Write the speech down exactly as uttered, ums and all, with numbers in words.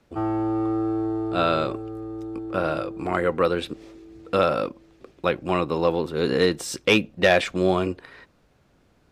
uh, uh, Mario Brothers, uh, like one of the levels. It's eight dash one.